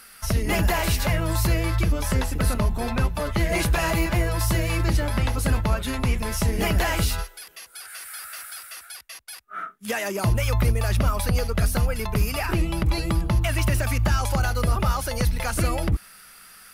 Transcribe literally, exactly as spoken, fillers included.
Nem teste, eu sei que você se impressionou com o meu poder. Espere, eu sei, veja bem, você não pode me vencer. Nem teste. Ya, ya, ya, nem o crime nas mãos, sem educação ele brilha. Blim, blim. Existência vital fora do normal, sem explicação.